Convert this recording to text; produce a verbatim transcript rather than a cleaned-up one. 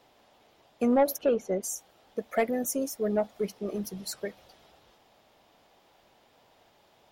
In most cases, the pregnancies were not written into the script.